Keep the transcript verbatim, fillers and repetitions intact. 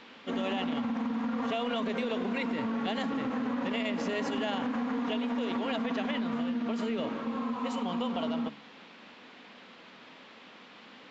Todo el año. Ya un objetivo lo cumpliste, ganaste. Tenés eso ya, ya listo y con una fecha menos. Por eso digo, es un montón para tan poco.